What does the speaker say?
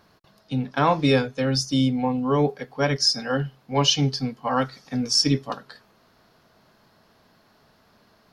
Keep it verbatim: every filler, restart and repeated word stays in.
In Albia there is the Monroe Aquatic Center, Washington Park and the City Park.